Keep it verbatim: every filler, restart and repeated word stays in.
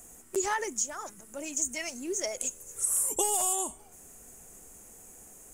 He had a jump, but he just didn't use it. Oh!